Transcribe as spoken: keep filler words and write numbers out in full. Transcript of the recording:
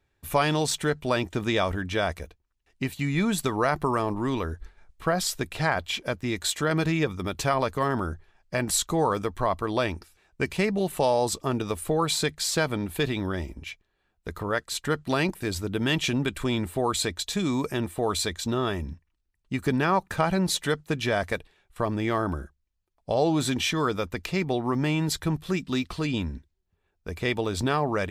Final strip length of the outer jacket. If you use the wraparound ruler, press the catch at the extremity of the metallic armor and score the proper length. The cable falls under the four six seven fitting range. The correct strip length is the dimension between four six two and four six nine. You can now cut and strip the jacket from the armor. Always ensure that the cable remains completely clean. The cable is now ready